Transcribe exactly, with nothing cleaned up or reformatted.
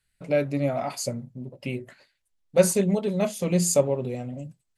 هتلاقي الدنيا احسن بكتير. بس الموديل نفسه لسه برضه يعني